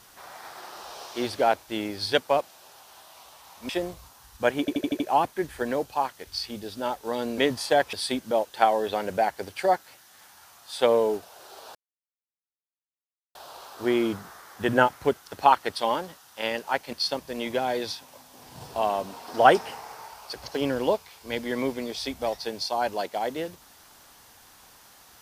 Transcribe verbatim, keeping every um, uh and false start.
He's got the zip-up mission, but he, he opted for no pockets. He does not run mid-section seatbelt towers on the back of the truck, so we did not put the pockets on, and I can something you guys um, like. It's a cleaner look. Maybe you're moving your seatbelts inside like I did.